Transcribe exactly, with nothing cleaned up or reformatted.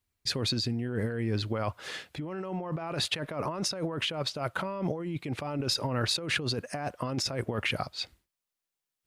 resources in your area as well. If you want to know more about us, check out onsite workshops dot com, or you can find us on our socials at, at onsite workshops.